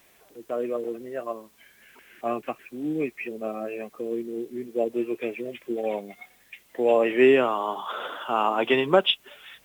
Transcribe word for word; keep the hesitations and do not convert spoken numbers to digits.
on est arrivé à revenir à, à un partout, et puis on a encore une, une voire deux occasions pour, pour arriver à, à, à gagner le match.